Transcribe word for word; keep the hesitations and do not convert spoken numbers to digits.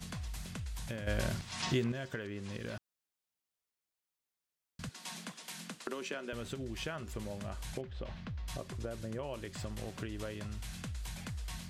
eh, innan jag klev in i det. För då kände jag mig så okänd för många också. Att vem är jag liksom att kliva in